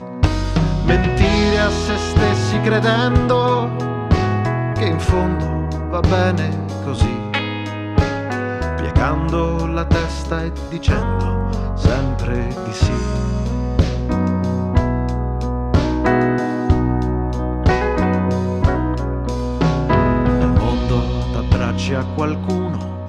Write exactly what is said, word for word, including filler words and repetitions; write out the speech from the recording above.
Mentire a se stessi credendo che in fondo va bene così, piegando la testa e dicendo sempre di sì. Nel mondo t'abbracci a qualcuno